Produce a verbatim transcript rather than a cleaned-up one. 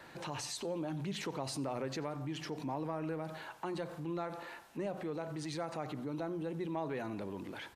Tahsisli olmayan birçok aslında aracı var, birçok mal varlığı var. Ancak bunlar ne yapıyorlar? Biz icra takibi gönderme üzere bir mal beyanında bulundular.